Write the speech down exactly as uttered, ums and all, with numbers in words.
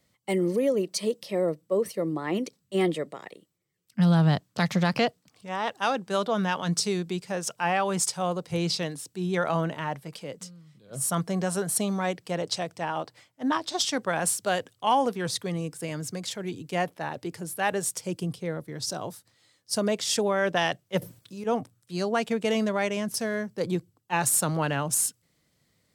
and really take care of both your mind and your body. I love it. Doctor Duckett? Yeah, I would build on that one too, because I always tell the patients, be your own advocate. Mm. Yeah. If something doesn't seem right, get it checked out. And not just your breasts, but all of your screening exams. Make sure that you get that, because that is taking care of yourself. So make sure that if you don't feel like you're getting the right answer, that you ask someone else.